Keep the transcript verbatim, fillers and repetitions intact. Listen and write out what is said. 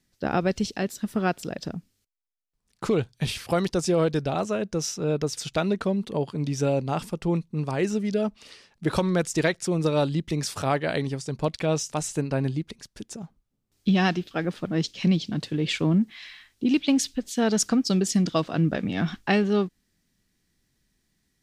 Da arbeite ich als Referatsleiter. Cool. Ich freue mich, dass ihr heute da seid, dass äh, das zustande kommt, auch in dieser nachvertonten Weise wieder. Wir kommen jetzt direkt zu unserer Lieblingsfrage eigentlich aus dem Podcast. Was ist denn deine Lieblingspizza? Ja, die Frage von euch kenne ich natürlich schon. Die Lieblingspizza, das kommt so ein bisschen drauf an bei mir. Also